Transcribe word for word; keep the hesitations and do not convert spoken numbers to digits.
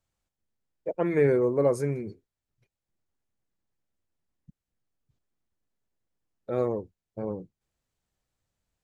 يا عمي والله العظيم. اه. اه.